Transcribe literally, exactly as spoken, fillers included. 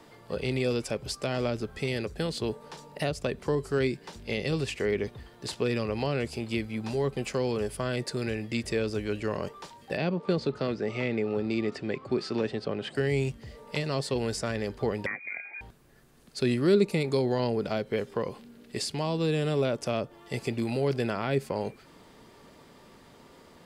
or any other type of stylizer, pen, or pencil, apps like Procreate and Illustrator displayed on the monitor can give you more control and fine-tuning the details of your drawing. The Apple Pencil comes in handy when needing to make quick selections on the screen and also when signing important documents. So you really can't go wrong with the iPad Pro. It's smaller than a laptop and can do more than an iPhone.